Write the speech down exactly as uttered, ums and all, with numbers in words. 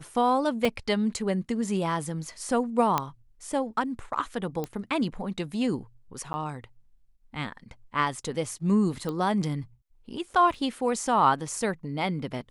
fall a victim to enthusiasms so raw, so unprofitable from any point of view, was hard. And as to this move to London, he thought he foresaw the certain end of it